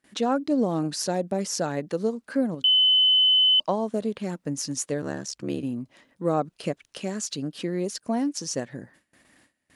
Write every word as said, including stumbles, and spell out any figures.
jogged along side by side, the little colonel. All that had happened since their last meeting. Rob kept casting curious glances at her.